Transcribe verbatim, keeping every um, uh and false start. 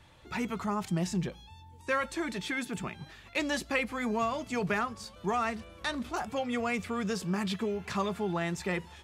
Papercraft Messenger. There are two to choose between. In this papery world, you'll bounce, ride, and platform your way through this magical, colourful landscape